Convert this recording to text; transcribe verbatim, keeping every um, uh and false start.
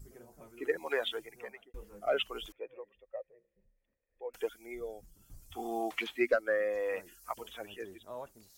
Και δεν είναι μόνο η Αστραγία, γενικά είναι και άλλες χώρες του κέντρου, όπως το κάθε πολυτεχνείο που κλειστήκαν από τις αρχές της